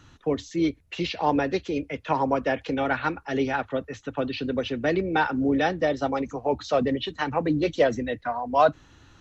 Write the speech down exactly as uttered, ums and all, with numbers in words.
پرسی پیش آمده که این اتهامات در کنار هم علیه افراد استفاده شده باشه، ولی معمولا در زمانی که حکم صادر میشه تنها به یکی از این اتهامات